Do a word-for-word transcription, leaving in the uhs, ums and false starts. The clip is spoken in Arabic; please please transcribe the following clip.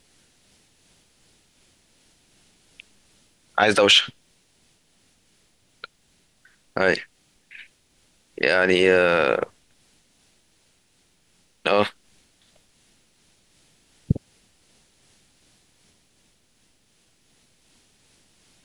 عايز دوشة. اي. يعني اه. آه،